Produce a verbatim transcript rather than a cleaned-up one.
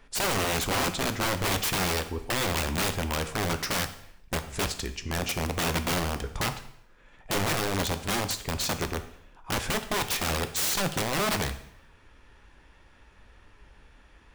Sunrise, once I drove my chariot with all my might and my forward track, that vestige mentioned by the Baron de Pont, and when I was advanced considerably, I felt my chariot sinking under me.